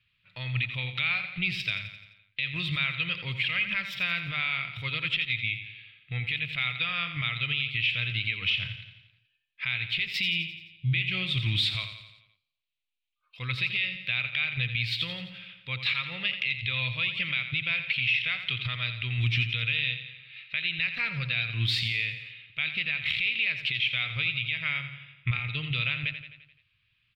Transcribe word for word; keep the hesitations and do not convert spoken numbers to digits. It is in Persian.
آمریکا و غرب نیستند. امروز مردم اوکراین هستند و خدا رو چه دیدی؟ ممکنه فردا هم مردم یک کشور دیگه باشند. هر کسی بجز روس‌ها. خلاصه که در قرن بیستم با تمام ادعاهایی که مبنی بر پیشرفت و تمدن وجود داره، ولی نه تنها در روسیه بلکه در خیلی از کشورهای دیگه هم مردم دارن به